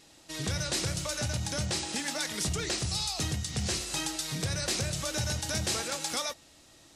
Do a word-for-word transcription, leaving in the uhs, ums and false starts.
He be back in the street.